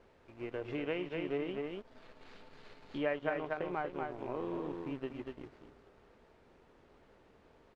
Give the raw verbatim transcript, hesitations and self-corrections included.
Figueira, girei, girei. E aí já não sei mais, mais uma vida de